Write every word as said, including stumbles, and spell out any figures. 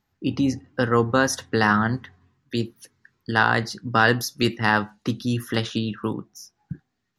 It is a robust plant with large bulbs which have thicky fleshy roots.